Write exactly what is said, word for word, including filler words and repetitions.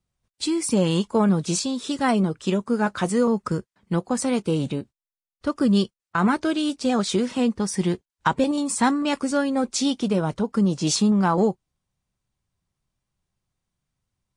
中世以降の地震被害の記録が数多く残されている。特にアマトリーチェを周辺とするアペニン山脈沿いの地域では特に地震が多く、